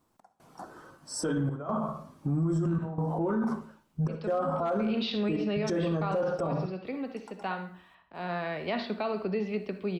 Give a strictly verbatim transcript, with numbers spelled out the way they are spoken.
Салімуля, музульмохоль, тобто, по-іншому їх знайомі шукали спосіб затриматися там. Я шукала, куди звідти поїхати.